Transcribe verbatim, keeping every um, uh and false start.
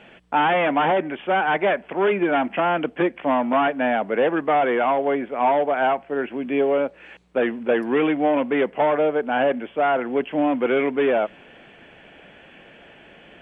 I am. I hadn't decided. I got three that I'm trying to pick from right now, but everybody always, all the outfitters we deal with, they they really want to be a part of it, and I hadn't decided which one, but it'll be a